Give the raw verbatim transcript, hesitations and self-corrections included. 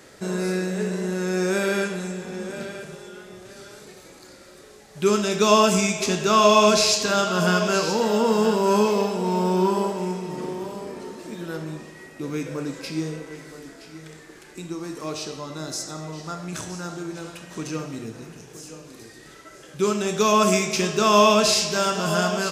دو نگاهی که داشتم همه اون، میدونم این دو بیت مال کیه، این دو بیت عاشقانه است، اما من میخونم ببینم تو کجا میره. دو نگاهی که داشتم همه